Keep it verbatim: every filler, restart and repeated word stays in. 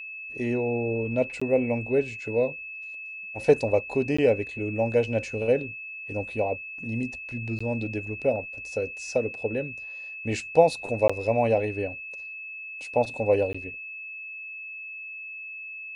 et au natural language, tu vois. En fait, on va coder avec le langage naturel et donc il y aura limite plus besoin de développeurs. En fait, ça va être ça le problème. Mais je pense qu'on va vraiment y arriver, hein. Je pense qu'on va y arriver.